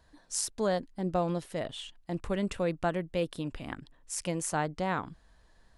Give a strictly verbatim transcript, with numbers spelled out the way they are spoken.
Split and bone the fish and put into a buttered baking pan, skin side down.